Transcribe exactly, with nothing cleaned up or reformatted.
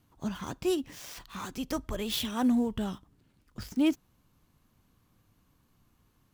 और हाथी हाथी तो परेशान हो उठा। उसने